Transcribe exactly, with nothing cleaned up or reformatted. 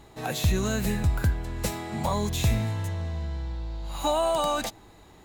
а человек молчит.